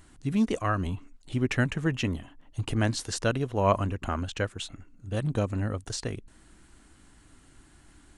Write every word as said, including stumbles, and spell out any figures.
Leaving the Army, he returned to Virginia and commenced the study of law under Thomas Jefferson, then governor of the state.